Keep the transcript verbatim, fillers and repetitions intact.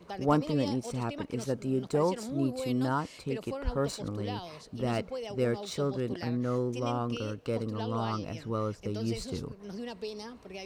One thing that needs to happen is that the adults need to not take it personally that their children are no longer getting along as well as they used to.